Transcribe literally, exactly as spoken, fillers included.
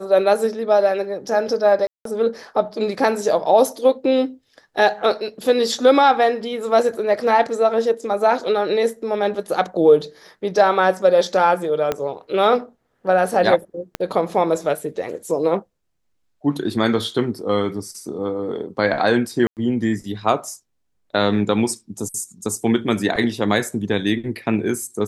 dann lasse ich lieber deine Tante da denken, was sie will. Und die kann sich auch ausdrücken. Äh, finde ich schlimmer, wenn die sowas jetzt in der Kneipe, sage ich jetzt mal, sagt und im nächsten Moment wird sie abgeholt. Wie damals bei der Stasi oder so, ne? Weil das halt Ja. jetzt nicht konform ist, was sie denkt, so, ne? Gut, ich meine, das stimmt. Äh, das, äh, bei allen Theorien, die sie hat, ähm, da muss das, das, womit man sie eigentlich am meisten widerlegen kann, ist, dass